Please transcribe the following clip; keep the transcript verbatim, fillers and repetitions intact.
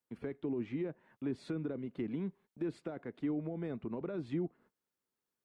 Infectologia, Alessandra Michelin, destaca que o momento no Brasil